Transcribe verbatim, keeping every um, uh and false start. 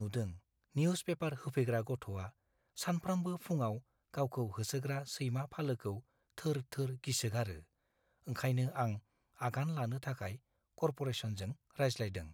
नुदों news paper होफैग्रा गथ'आ सानफ्रामबो फुंआव गावखौ होसोग्रा सैमा फालोखौ थोर-थोर गिसोगारो, ओंखायनो आं आगान लानो थाखाय कर्प'रेसनजों रायज्लायदों।